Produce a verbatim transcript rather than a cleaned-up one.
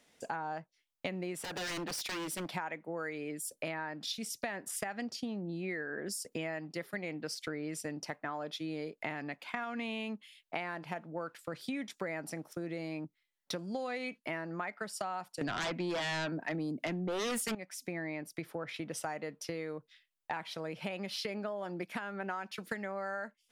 uh, in these other industries and categories. And she spent seventeen years in different industries in technology and accounting, and had worked for huge brands, including Deloitte and Microsoft and I B M. I mean, amazing experience before she decided to actually hang a shingle and become an entrepreneur.